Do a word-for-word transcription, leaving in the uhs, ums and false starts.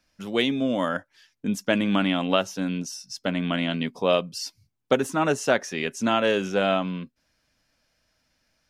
way more than spending money on lessons, spending money on new clubs. But it's not as sexy. It's not as um,